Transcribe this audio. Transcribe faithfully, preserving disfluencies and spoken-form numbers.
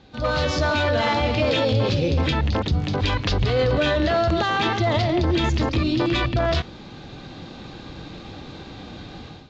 Was all I gave. There were no mountains to keep us.